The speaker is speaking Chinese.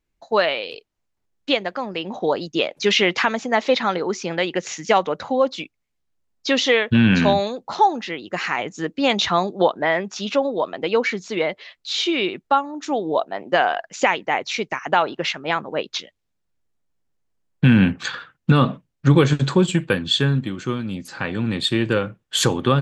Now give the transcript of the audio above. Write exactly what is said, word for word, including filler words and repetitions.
会变得更灵活一点，就是他们现在非常流行的一个词叫做托举，就是从控制一个孩子变成我们集中我们的优势资源去帮助我们的下一代去达到一个什么样的位置。嗯，那如果是托举本身，比如说你采用哪些的手段